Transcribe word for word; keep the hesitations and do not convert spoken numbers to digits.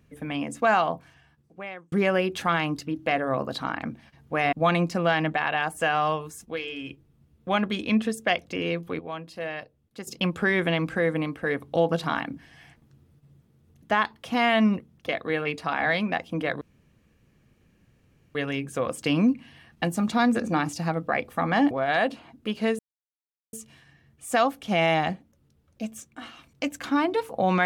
for me as well, we're really trying to be better all the time. We're wanting to learn about ourselves. We want to be introspective. We want to just improve and improve and improve all the time. That can get really tiring. That can get really exhausting. And sometimes it's nice to have a break from it, word, because self-care, it's it's kind of almost